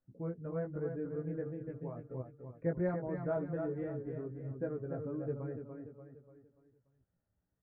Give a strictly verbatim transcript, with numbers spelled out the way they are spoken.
novembre del duemilaventiquattro, che apriamo dal Medio Oriente, dove il Ministero della Salute palestinese